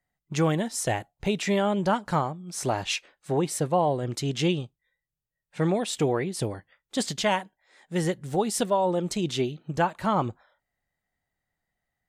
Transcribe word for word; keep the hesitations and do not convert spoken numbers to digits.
Join us at patreon.com slash voiceofallmtg. For more stories or just to chat, visit voice of all m t g dot com.